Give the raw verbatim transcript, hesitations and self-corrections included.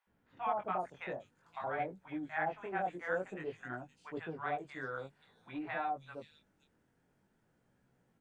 talk about the kids. All right, we actually have the air conditioner, which is right here. We have the